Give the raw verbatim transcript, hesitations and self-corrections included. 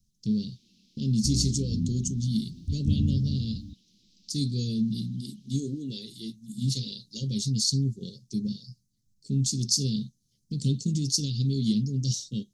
对吧？那你这些就要多注意，要不然的话，这个你你你有雾霾也影响老百姓的生活，对吧？空气的质量，那可能空气的质量还没有严重到